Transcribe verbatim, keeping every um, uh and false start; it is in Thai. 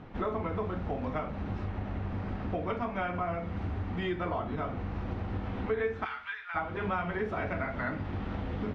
แล้วทำไมต้องเป็นผมครับผมก็ทำงานมาดีตลอดอยู่ครับไม่ได้ขาดไม่ได้ลาไม่ได้มาไม่ได้สายขนาดนั้น